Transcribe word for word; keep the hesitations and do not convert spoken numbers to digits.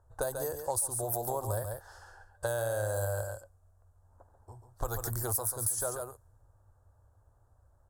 tenha ou suba o valor, não é? Uh, para que a Microsoft, quando fechar